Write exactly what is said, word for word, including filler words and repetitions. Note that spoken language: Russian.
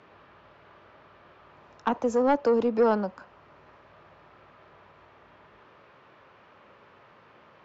А ты золотой ребенок.